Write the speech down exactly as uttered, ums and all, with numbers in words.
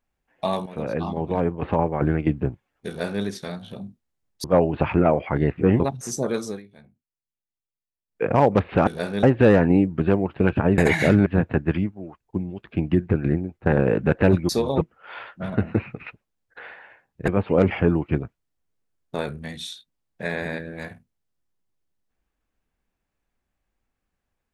اه، ما ده صعب فالموضوع جدا. يبقى صعب علينا جدا بيبقى غلس فعلا شوية. بقى، وزحلقه وحاجات بس فاهم. انا حاسسها رياضة ظريفة يعني. اه بس بيبقى غلس. عايزه يعني إيه، زي ما قلت لك عايزه اتقل، عايزه تدريب وتكون متقن جدا لان انت ده تلج صغر. بالظبط. آه. يبقى سؤال حلو كده. طيب ماشي. آه